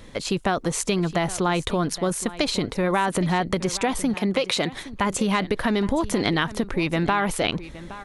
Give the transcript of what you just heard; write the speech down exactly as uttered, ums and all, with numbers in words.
that she felt the sting of their sly taunts was sufficient to arouse in her the distressing conviction that he had become important enough to prove embarrassing.